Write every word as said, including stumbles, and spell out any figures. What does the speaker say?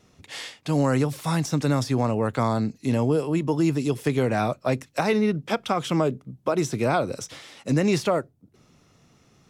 Don't worry, you'll find something else you want to work on. You know, we, we believe that you'll figure it out. Like, I needed pep talks from my buddies to get out of this. And then you start